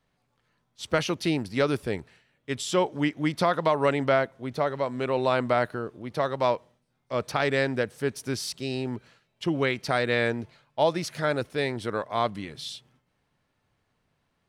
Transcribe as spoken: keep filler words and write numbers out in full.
Special teams, the other thing. It's so we, we talk about running back. We talk about middle linebacker. We talk about a tight end that fits this scheme, two-way tight end, all these kind of things that are obvious.